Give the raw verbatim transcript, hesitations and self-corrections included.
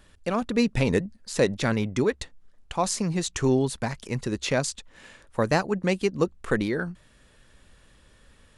"It ought to be painted," said Johnny Dooit, tossing his tools back into the chest, "for that would make it look prettier."